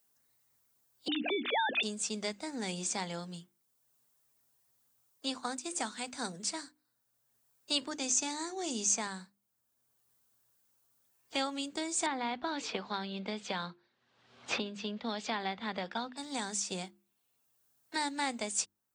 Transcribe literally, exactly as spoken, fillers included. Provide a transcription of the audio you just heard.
轻轻地瞪了一下刘敏。你黄姐脚还疼着，你不得先安慰一下？刘明蹲下来抱起黄云的脚，轻轻脱下了她的高跟凉鞋，慢慢地